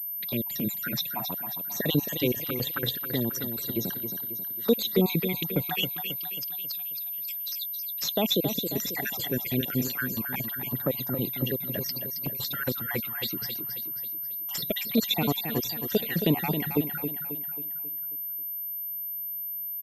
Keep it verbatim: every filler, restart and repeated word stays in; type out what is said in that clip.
Settings settings settings first which do you prefer? Especially success with and especially challenge has been out